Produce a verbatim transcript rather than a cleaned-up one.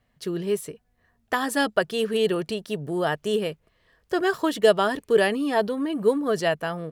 چولہے سے تازہ پکی ہوئی روٹی کی بو آتی ہے تو میں خوشگوار پرانی یادوں میں گم ہو جاتا ہوں۔